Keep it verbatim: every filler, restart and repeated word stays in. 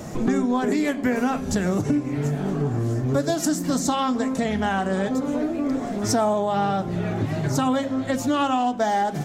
knew what he had been up to. But this is the song that came out of it. So, uh, so it, it's not all bad.